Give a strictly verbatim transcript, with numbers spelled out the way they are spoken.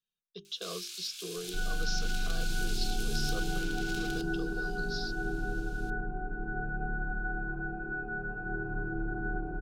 It tells the story of a psychiatrist who is suffering from a mental illness.